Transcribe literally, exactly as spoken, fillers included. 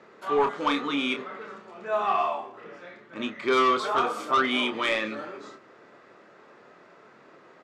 Four-point lead. No. And he goes for the free win.